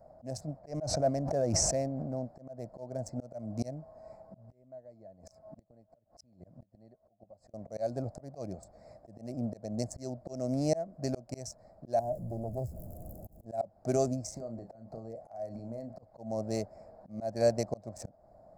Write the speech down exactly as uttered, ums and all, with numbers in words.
No es un tema solamente de Aysén, no un tema de Cochrane, sino también de Magallanes, de conectar Chile, de tener ocupación real de los territorios, de tener independencia y autonomía de lo que es la, de lo que es la provisión de tanto de alimentos como de materiales de construcción.